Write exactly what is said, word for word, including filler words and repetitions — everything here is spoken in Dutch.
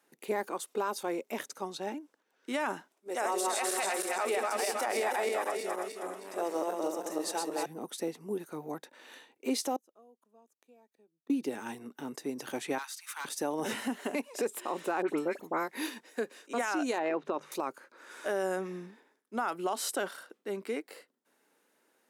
De kerk als plaats waar je echt kan zijn? Ja. Met ja, alle dus echt ja, ja, ja, ja, ja. Terwijl dat, dat in de samenleving ook steeds moeilijker wordt. Is dat ook wat kerken bieden aan, aan twintigers? Ja, als die vraag stelde, is het al duidelijk. Maar wat ja, zie jij op dat vlak? Um, nou, lastig, denk ik.